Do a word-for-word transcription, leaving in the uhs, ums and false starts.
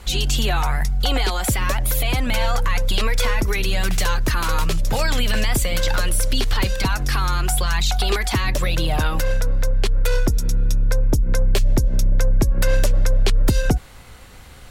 G T R. Email us at fanmail at gamertagradio dot com or leave a message on speakpipe dot com slash gamertagradio.